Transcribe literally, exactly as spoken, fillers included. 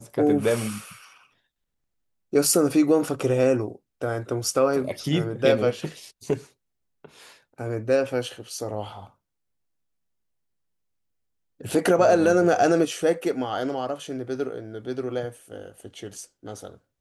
كانت هتتضايق اوف. من. يا اسطى انا في جوان فاكرها له، انت انت مستوعب، انا اكيد متضايق يعني. فشخ. انا متضايق فشخ بصراحه. الفكره بقى اللي انا ما انا مش فاكر، مع انا ما اعرفش ان بيدرو ان بيدرو لعب في في تشيلسي مثلا.